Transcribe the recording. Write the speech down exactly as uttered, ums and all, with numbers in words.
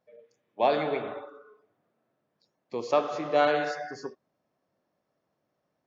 valuing to subsidize to